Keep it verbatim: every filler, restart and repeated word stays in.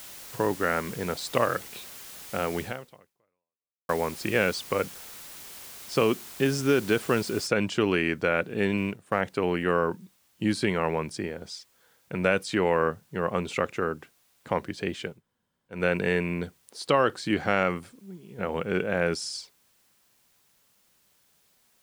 program in a Stark. Uh, we have talked about R one C S, but so is the difference essentially that in Fractal you're using R one C S, and that's your your unstructured computation, and then in Starks you have, you know, as